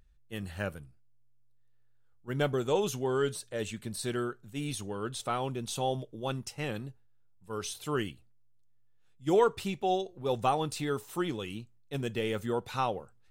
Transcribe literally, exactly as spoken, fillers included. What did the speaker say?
in heaven. Remember those words as you consider these words found in Psalm one ten, verse three. Your people will volunteer freely in the day of your power.